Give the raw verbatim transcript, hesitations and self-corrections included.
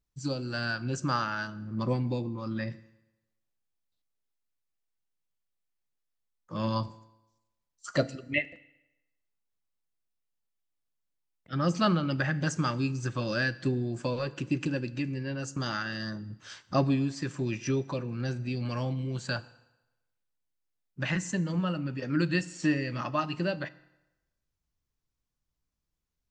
ولا بنسمع مروان بابلو ولا ايه؟ اه. بس كانت الأغنية- انا اصلا انا بحب اسمع ويجز في اوقات، وفي اوقات كتير كده بتجيبني ان انا اسمع آه، ابو يوسف والجوكر والناس دي ومروان موسى. بحس ان هما لما بيعملوا ديس مع بعض كده بح...